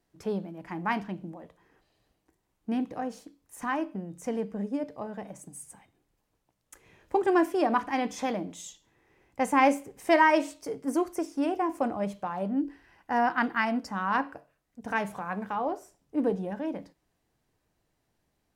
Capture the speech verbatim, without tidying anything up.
Tee, wenn ihr keinen Wein trinken wollt. Nehmt euch Zeiten, zelebriert eure Essenszeiten. Punkt Nummer vier, macht eine Challenge. Das heißt, vielleicht sucht sich jeder von euch beiden äh, an einem Tag drei Fragen raus, über die ihr redet.